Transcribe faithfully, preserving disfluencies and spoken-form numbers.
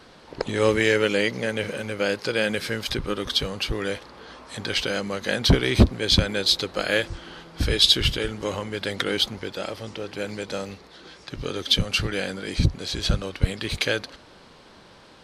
Ja, wir überlegen, eine, eine weitere, eine fünfte Produktionsschule in der Steiermark einzurichten. Wir sind jetzt dabei, festzustellen, wo haben wir den größten Bedarf, und dort werden wir dann die Produktionsschule einrichten. Das ist eine Notwendigkeit.